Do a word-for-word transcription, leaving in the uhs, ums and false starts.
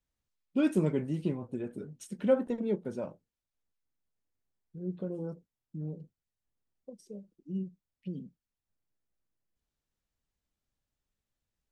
ドイツの中で ディーピー 持ってるやつ。ちょっと比べてみようか、じゃあ。上からやって、ディーピー。